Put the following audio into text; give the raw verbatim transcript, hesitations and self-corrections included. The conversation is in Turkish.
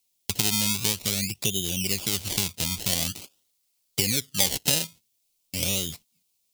Getirilmemize falan dikkat edelim. Burası ofis ortamı falan. Demek başta e,